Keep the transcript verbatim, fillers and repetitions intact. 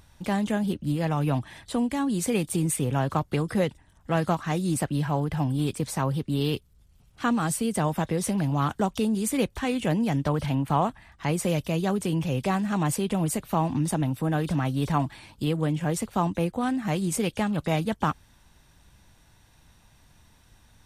間將協議嘅內容送交以色列戰時內閣表決，內閣喺二十二號同意接受協議。哈馬斯就發表聲明話，樂見以色列批准人道停火，喺四日嘅休戰期間，哈馬斯將會釋放五十名婦女同埋兒童，以換取釋放被關喺以色列監獄嘅一百